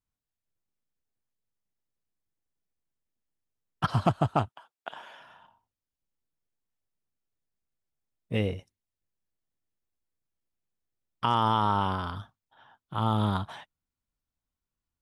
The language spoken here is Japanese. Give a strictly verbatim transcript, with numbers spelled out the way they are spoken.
あははは。ええ。ああ、ああ。